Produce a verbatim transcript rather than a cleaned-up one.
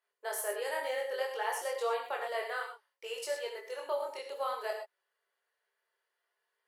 நான் சரியான நேரத்துல கிளாஸ்ல ஜாயின் பண்ணலன்னா டீச்சர் என்ன திரும்பவும் திட்டுவாங்க.